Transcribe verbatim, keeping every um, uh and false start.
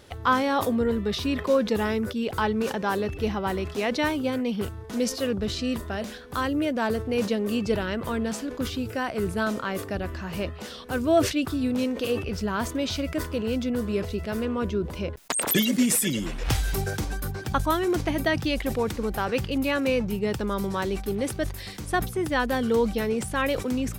आया उमर अल बशीर को जराइम की आलमी अदालत के हवाले किया जाए या नहीं? मिस्टर अल बशीर पर आलमी अदालत ने जंगी जराइम और नस्ल कुशी का इल्ज़ाम आयद कर रखा है और वो अफ्रीकी यूनियन के एक इजलास में शिरकत के लिए जनूबी अफ्रीका में मौजूद थे। बी बी सी अक़वाम मुत्तहिदा की एक रिपोर्ट के मुताबिक इंडिया में दीगर तमाम ममालिक की निस्बत सबसे ज़्यादा लोग यानी साढ़े उन्नीस